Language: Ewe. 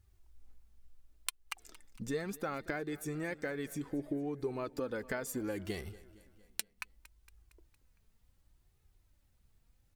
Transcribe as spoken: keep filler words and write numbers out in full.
Jamestown kaɖiti nye kaɖiti xoxowo dometɔ ɖeka si le Gɛn.